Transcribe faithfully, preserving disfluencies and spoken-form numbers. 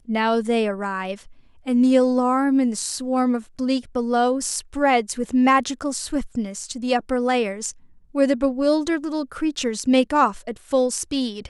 Now they arrive, and the alarm in the swarm of bleak below spreads with magical swiftness to the upper layers, where the bewildered little creatures make off at full speed.